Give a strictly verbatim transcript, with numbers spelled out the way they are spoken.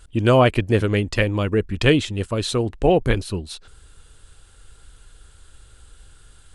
You know I could never maintain my reputation if I sold ball pencils.